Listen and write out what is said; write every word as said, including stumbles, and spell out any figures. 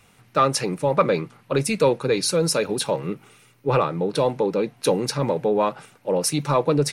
但情況不明。我哋知道佢哋傷勢好重。烏克蘭武裝部隊總參謀部話，俄羅斯炮轟咗